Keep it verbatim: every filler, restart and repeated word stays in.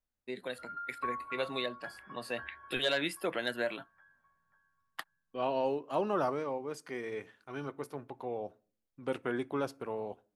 ir con expe- expectativas muy altas. No sé, ¿tú ya la viste o planeas verla? Au- Aún no la veo, ves que a mí me cuesta un poco ver películas, pero